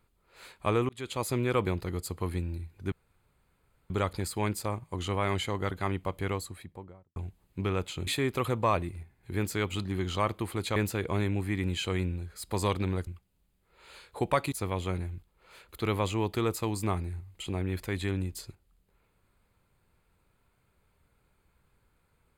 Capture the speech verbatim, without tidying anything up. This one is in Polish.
Ale ludzie czasem nie robią tego, co powinni. Gdy braknie słońca, ogrzewają się ogarkami papierosów i pogardą. Byle czym. I się jej trochę bali. Więcej obrzydliwych żartów leciało, więcej o niej mówili niż o innych, z pozornym lekiem. Chłopaki z ważeniem, które ważyło tyle co uznanie, przynajmniej w tej dzielnicy.